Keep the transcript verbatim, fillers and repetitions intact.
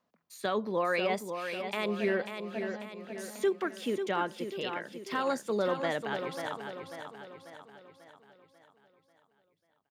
So glorious, so glorious, and you're and you're and you're super cute super dog cute educator. Dog Tell us a little Tell bit about yourself. About yourself.